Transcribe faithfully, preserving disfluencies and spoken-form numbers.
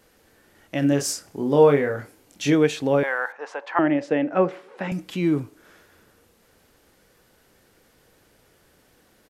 And this lawyer, Jewish lawyer, this attorney is saying, oh, thank you.